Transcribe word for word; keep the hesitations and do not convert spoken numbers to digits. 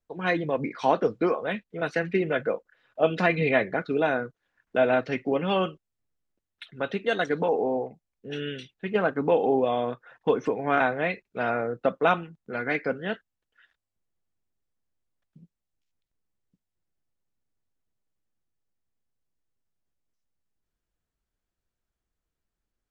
cũng hay nhưng mà bị khó tưởng tượng ấy. Nhưng mà xem phim là, kiểu, âm thanh, hình ảnh các thứ là là là thấy cuốn hơn. Mà thích nhất là cái bộ ừm, thích nhất là cái bộ, ờ, Hội Phượng Hoàng ấy, là tập năm là gay cấn nhất.